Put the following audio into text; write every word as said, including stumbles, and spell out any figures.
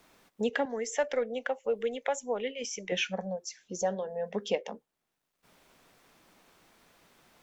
Никому из сотрудников вы бы не позволили себе швырнуть в физиономию букетом.